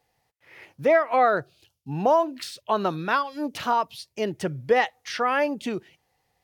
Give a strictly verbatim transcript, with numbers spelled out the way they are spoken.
There are monks on the mountaintops in Tibet trying to